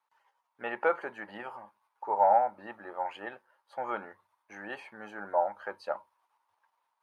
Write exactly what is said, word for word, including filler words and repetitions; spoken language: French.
Mais les peuples du livre, Coran, Bible, Évangile, sont venus, juifs, musulmans, chrétiens.